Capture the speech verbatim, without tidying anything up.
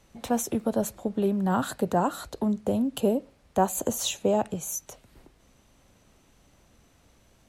etwas über das Problem nachgedacht und denke, dass es schwer ist.